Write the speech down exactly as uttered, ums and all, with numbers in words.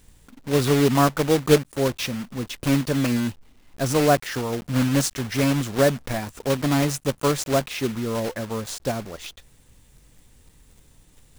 was a remarkable good fortune which came to me as a lecturer when Mister James Redpath organized the first lecture bureau ever established.